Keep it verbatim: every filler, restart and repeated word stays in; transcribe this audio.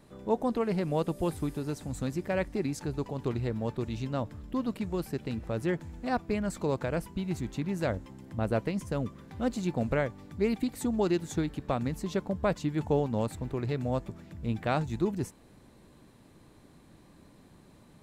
O controle remoto possui todas as funções e características do controle remoto original. Tudo o que você tem que fazer é apenas colocar as pilhas e utilizar. Mas atenção, antes de comprar, verifique se o modelo do seu equipamento seja compatível com o nosso controle remoto. Em caso de dúvidas,